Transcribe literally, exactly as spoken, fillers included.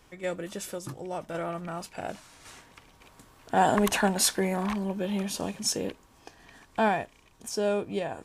There we go, but it just feels a lot better on a mouse pad. Alright, let me turn the screen on a little bit here so I can see it. Alright, so yeah,